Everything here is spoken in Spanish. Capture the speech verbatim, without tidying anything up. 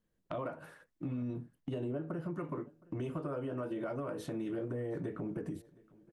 Ahora, mm, y a nivel, por ejemplo, por, mi hijo todavía no ha llegado a ese nivel de, de competición.